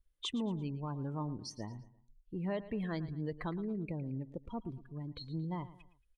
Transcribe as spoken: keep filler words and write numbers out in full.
Each morning while Laurent was there, he heard behind him the coming and going of the public who entered and left,